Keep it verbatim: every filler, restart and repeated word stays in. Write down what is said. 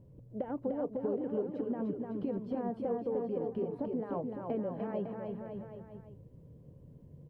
đã phối hợp với lực lượng chức năng kiểm tra xe ô tô biển kiểm soát Lào N hai